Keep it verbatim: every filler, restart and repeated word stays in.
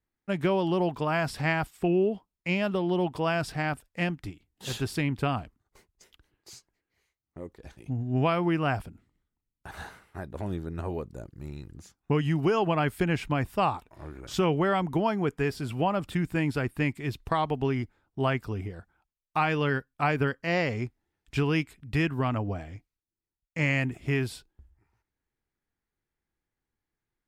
to go a little glass half full and a little glass half empty at the same time. Okay. Why are we laughing? I don't even know what that means. Well, you will when I finish my thought. Okay. So where I'm going with this is one of two things I think is probably likely here. Either, either A, Jalek did run away, and his